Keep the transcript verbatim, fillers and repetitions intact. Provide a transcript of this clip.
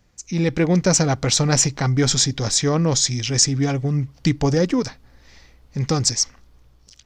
y le preguntas a la persona si cambió su situación o si recibió algún tipo de ayuda. Entonces,